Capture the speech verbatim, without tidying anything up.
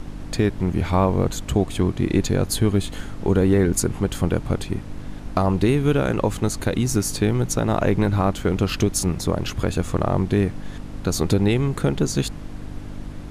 Universitäten wie Harvard, Tokio, die E T H Zürich oder Yale sind mit von der Partie. A M D würde ein offenes K I-System mit seiner eigenen Hardware unterstützen, so ein Sprecher von A M D. Das Unternehmen könnte sich